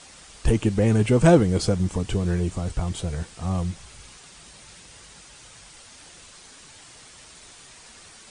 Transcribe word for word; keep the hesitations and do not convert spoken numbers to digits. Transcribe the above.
take advantage of having a seven foot, two hundred eighty-five pound center. Um,